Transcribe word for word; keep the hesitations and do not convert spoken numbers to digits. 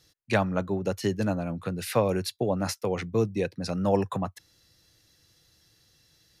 gamla goda tiderna när de kunde förutspå nästa års budget med så noll komma tre